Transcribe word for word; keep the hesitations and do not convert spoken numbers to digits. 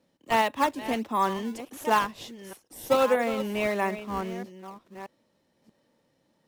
uh, Pattykin Pond slash Southern Nearland Pond